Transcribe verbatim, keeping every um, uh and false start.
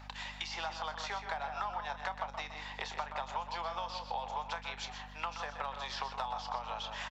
I si la selecció encara no ha guanyat cap partit és perquè els bons jugadors o els bons equips no sempre els hi surten les coses.